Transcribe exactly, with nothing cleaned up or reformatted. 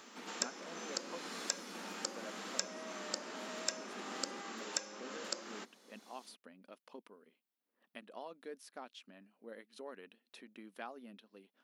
An offspring of popery, and all good Scotchmen were exhorted to do valiantly